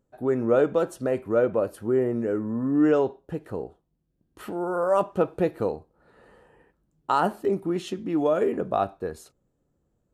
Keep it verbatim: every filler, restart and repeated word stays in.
When robots make robots, we're in a real pickle, proper pickle. I think we should be worried about this.